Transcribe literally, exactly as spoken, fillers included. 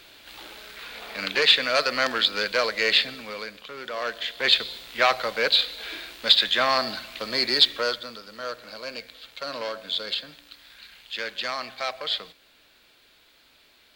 In addition, other members of the delegation will include Archbishop Yakovitz, Mister John Lamidis, President of the American Hellenic Fraternal Organization, Judge John Pappas of